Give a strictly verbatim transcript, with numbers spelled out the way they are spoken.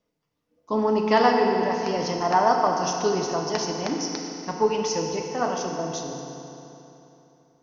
Comunicar la bibliografia generada pels estudis dels jaciments que puguin ser objecte de la subvenció.